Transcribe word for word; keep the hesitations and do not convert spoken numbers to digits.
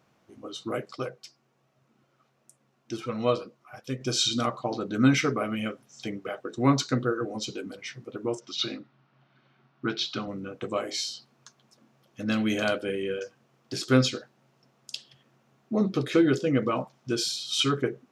It was right-clicked. This one wasn't. I think this is now called a diminisher, but I may have the thing backwards. One's a comparator, one's a diminisher, but they're both the same Richstone uh, device. And then we have a uh, dispenser. One peculiar thing about this circuit